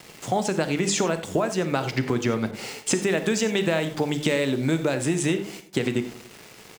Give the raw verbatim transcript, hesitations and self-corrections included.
France est arrivée sur la troisième marche du podium. C'était la deuxième médaille pour Michael Meba-Zézé, qui avait des